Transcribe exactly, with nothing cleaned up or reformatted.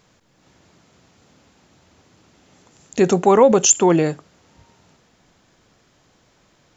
ты тупой робот что ли